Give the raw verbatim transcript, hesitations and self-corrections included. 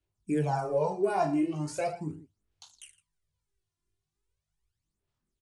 Ìràwọ̀ wà nínú sákù.